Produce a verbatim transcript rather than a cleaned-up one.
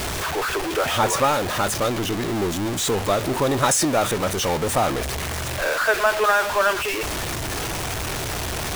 گفتگو داشته حتما حتما راجع به این موضوع صحبت میکنیم. هستیم در خدمت شما، بفرمایید. خدمتتون عرض کنم که